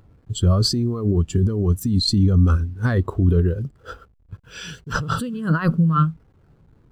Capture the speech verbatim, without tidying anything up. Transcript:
主要是因为我觉得我自己是一个蛮爱哭的人。所以你很爱哭吗？